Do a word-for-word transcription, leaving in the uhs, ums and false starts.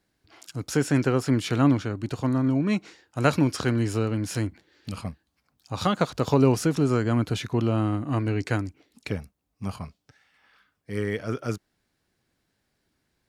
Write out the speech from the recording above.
על בסיס האינטרסים שלנו, של הביטחון הלאומי, אנחנו צריכים להיזהר עם סין. נכון. אחר כך אתה יכול להוסיף לזה גם את השיקול האמריקני. כן, נכון. אז, אז